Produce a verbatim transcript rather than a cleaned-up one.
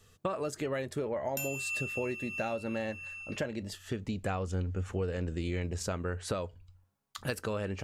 But let's get right into it. We're almost to forty-three thousand, man. I'm trying to get this fifty thousand before the end of the year in December. So let's go ahead and try